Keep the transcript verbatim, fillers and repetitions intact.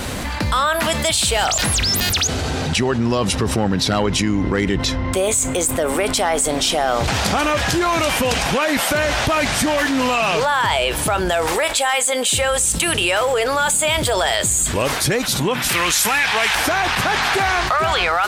On with the show. Jordan Love's performance, how would you rate it? This is the Rich Eisen Show. On a beautiful play fake by Jordan Love. Live from the Rich Eisen Show studio in Los Angeles. Love takes, looks, throws, slant right side, touchdown. Earlier on